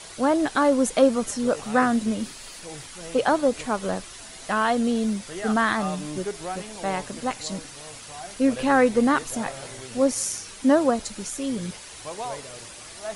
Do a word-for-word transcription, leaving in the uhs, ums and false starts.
When I was able to look round me, the other traveller, I mean the man with the fair complexion, who carried the knapsack, was nowhere to be seen.